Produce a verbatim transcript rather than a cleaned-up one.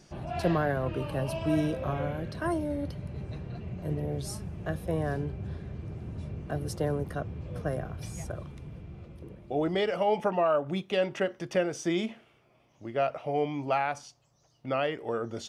tomorrow because we are tired. And there's a fan of the Stanley Cup playoffs, so. Well, we made it home from our weekend trip to Tennessee. We got home last night or this